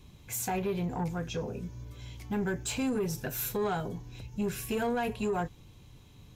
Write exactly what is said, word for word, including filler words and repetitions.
excited and overjoyed. Number two is the flow. You feel like you are